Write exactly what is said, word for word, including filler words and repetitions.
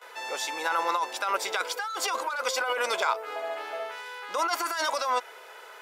よし、皆の者、北の地じゃ北の地をくまなく調べるのじゃ。どんな些細なことも